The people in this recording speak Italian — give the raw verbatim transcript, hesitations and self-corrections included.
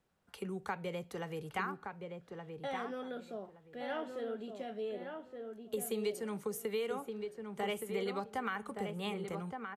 Che Luca abbia detto la verità? Che Luca abbia detto la verità? Eh, non lo so, però se lo dice è vero. E se invece non fosse vero, daresti delle botte a Marco per niente, non